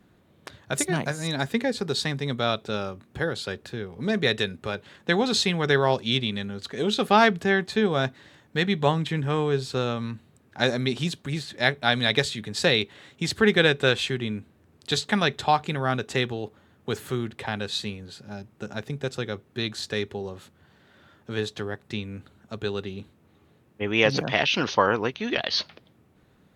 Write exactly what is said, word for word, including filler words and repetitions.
I think nice. I, I mean I think I said the same thing about uh, Parasite too. Maybe I didn't, but there was a scene where they were all eating, and it was it was a vibe there too. Uh, maybe Bong Joon-ho is. Um, I, I mean he's he's. I mean I guess you can say he's pretty good at the shooting, just kind of like talking around a table with food kind of scenes. Uh, th- I think that's like a big staple of of his directing ability. Maybe he has yeah. a passion for it, like you guys.